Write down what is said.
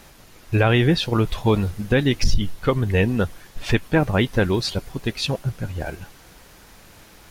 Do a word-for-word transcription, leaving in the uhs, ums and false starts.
L'arrivée sur le trône d'Alexis Comnène fait perdre à Italos la protection impériale.